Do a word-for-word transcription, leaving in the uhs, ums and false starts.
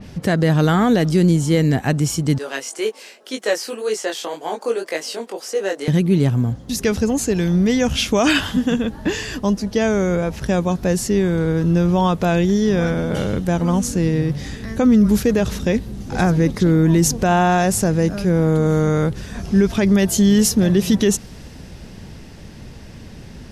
À Berlin, la Dionysienne a décidé de rester, quitte à sous-louer sa chambre en colocation pour s'évader régulièrement. Jusqu'à présent, c'est le meilleur choix. En tout cas, euh, après avoir passé euh, neuf ans à Paris, euh, Berlin, c'est comme une bouffée d'air frais. Avec euh, l'espace, avec euh, le pragmatisme, l'efficacité.